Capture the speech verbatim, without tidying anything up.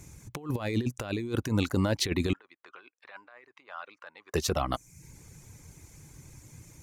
ഇപ്പോൾ വയലിൽ തലയുയർത്തി നിൽക്കുന്ന ചെടികളുടെ വിത്തുകൾ രണ്ടായിരത്തി ആറിൽ തന്നെ വിതച്ചതാണ്.